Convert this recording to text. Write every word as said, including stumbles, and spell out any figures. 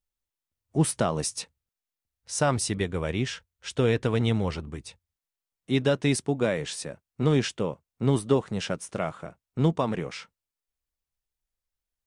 Усталость. Сам себе говоришь, что этого не может быть. И да, ты испугаешься. Ну и что? Ну сдохнешь от страха, ну помрешь.